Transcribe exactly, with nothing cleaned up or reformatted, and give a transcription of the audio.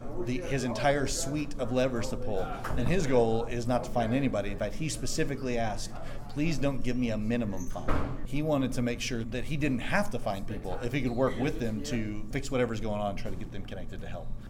The, his entire suite of levers to pull. And his goal is not to fine anybody. In fact, he specifically asked, please don't give me a minimum fine. He wanted to make sure that he didn't have to fine people if he could work with them to fix whatever's going on and try to get them connected to help.